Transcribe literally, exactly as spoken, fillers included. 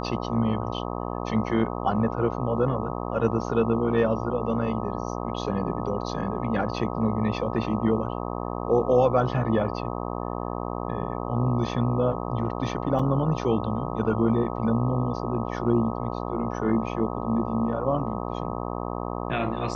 çekilmeyebilir. Çünkü anne tarafım Adanalı. Arada sırada böyle yazları Adana'ya gideriz. Üç senede bir, dört senede bir. Gerçekten o güneşi ateş ediyorlar. O, o haberler gerçek. Ee, onun dışında yurt dışı planlaman hiç oldu mu? Ya da böyle planın olmasa da şuraya gitmek istiyorum, şöyle bir şey okudum dediğin bir yer var mı yurt dışında? Yani